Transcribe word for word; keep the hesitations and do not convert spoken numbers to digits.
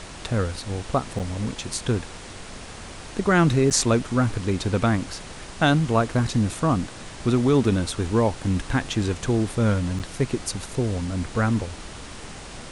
terrace or platform on which it stood. The ground here sloped rapidly to the banks, and, like that in the front, was a wilderness with rock and patches of tall fern and thickets of thorn and bramble.